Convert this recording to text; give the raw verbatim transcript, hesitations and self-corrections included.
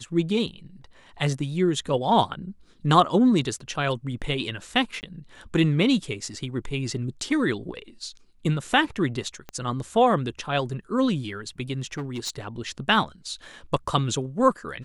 regained. As the years go on, not only does the child repay in affection, but in many cases he repays in material ways. In the factory districts and on the farm, the child in early years begins to reestablish the balance, becomes a worker, and